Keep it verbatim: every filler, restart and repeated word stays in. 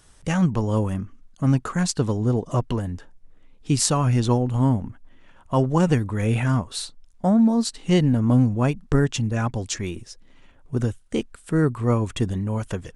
Down below him, on the crest of a little upland, he saw his old home, a weather-gray house, almost hidden among white birch and apple trees, with a thick fir grove to the north of it.